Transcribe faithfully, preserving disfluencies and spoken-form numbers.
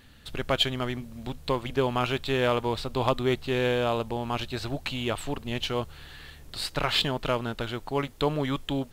S prepáčením, aby buď to video mažete, alebo sa dohadujete, alebo mažete zvuky a furt niečo. To je strašne otravné, takže kvôli tomu YouTube